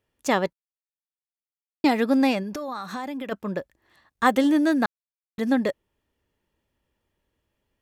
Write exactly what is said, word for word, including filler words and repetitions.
ചവച്ചരഞ്ഞഴുകുന്ന എന്തോ ആഹാരം കിടപ്പുണ്ട്. അതിൽ നിന്ന് നാറ്റം വരുന്നുണ്ട്.